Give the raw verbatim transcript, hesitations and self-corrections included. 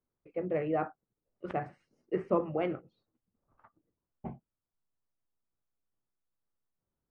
que en realidad, o sea, son buenos.